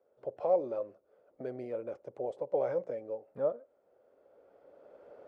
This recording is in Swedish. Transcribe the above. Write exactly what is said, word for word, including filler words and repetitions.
på pallen med mer än ett depåstopp. Vad har hänt en gång? Ja.